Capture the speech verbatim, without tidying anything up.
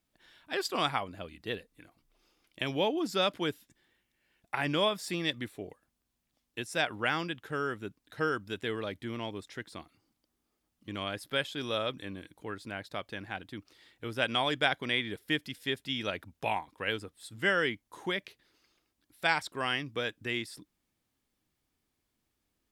I just don't know how in the hell you did it, you know. And what was up with, I know I've seen it before. It's that rounded curve that curb that they were like doing all those tricks on. You know, I especially loved, and of course Snacks Top ten had it too. It was that nollie back one eighty to fifty fifty like bonk, right? It was a very quick, fast grind, but they